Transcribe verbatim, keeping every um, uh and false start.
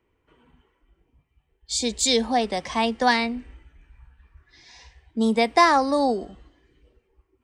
是智慧的开端。你的道路